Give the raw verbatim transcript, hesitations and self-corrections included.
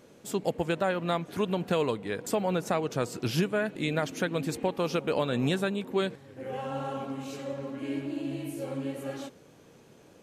Opowiadają nam trudną teologię. Są one cały czas żywe i nasz przegląd jest po to, żeby one nie zanikły.